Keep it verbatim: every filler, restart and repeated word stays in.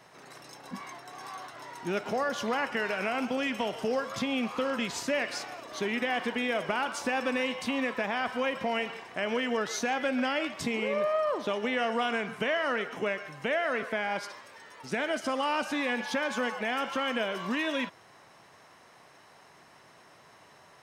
The course record, an unbelievable fourteen thirty-six. So you'd have to be about seven eighteen at the halfway point, and we were seven nineteen. Woo! So we are running very quick, very fast. Zena Selassie and Chesrick now trying to really